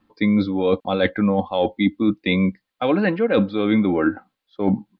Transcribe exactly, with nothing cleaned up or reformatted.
things work. I like to know how people think. I've always enjoyed observing the world. So